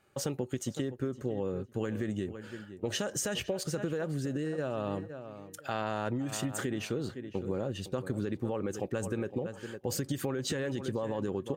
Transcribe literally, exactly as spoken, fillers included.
personne pour critiquer, peu pour euh, pour élever le game. Donc ça, ça, je pense que ça peut d'ailleurs vous aider à à mieux filtrer les choses. Donc voilà, j'espère que vous allez pouvoir le mettre en place dès maintenant. Pour ceux qui font le challenge et qui vont avoir des retours,